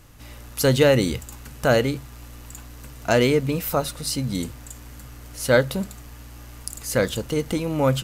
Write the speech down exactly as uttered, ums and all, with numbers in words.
Precisa de areia. Tá, areia, areia é bem fácil conseguir, certo? Certo, já tem, tem um monte.